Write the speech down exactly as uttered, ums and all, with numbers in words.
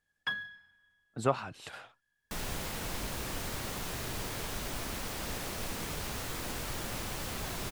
زحل.